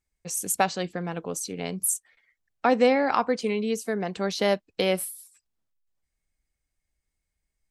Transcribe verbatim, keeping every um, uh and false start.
especially for medical students. Are there opportunities for mentorship if